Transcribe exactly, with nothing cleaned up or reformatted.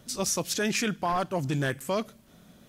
a substantial part of the network.